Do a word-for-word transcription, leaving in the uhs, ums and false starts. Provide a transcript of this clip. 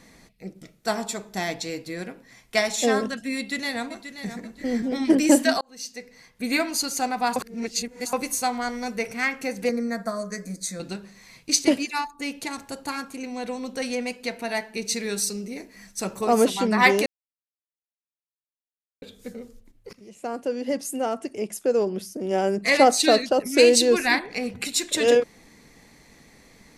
Daha çok tercih ediyorum. Gerçi şu anda Evet. büyüdüler ama Hı hı. biz de alıştık. Biliyor musun sana bahsetmişim. Covid zamanına dek herkes benimle dalga geçiyordu. İşte bir hafta iki hafta tatilim var onu da yemek yaparak geçiriyorsun diye. Sonra Covid Ama zamanında herkes şimdi sen tabii hepsinde artık eksper olmuşsun yani evet çat şu çat çat söylüyorsun. mecburen e, küçük çocuk Evet.